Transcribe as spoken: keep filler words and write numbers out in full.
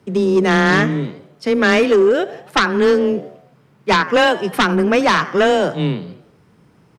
ดีนะใช่ไหมหรือฝั่งหนึ่งอยากเลิกอีกฝั่งหนึ่งไม่อยากเลิก